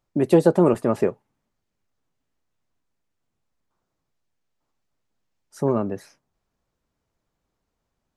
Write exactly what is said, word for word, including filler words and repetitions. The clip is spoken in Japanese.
めちゃめちゃたむろしてますよ。そうなんです。